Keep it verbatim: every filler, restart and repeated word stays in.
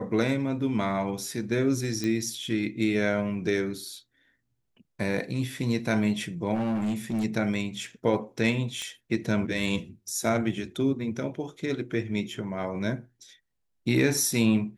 problema do mal, se Deus existe e é um Deus é, infinitamente bom, infinitamente potente e também sabe de tudo, então por que ele permite o mal, né? E assim,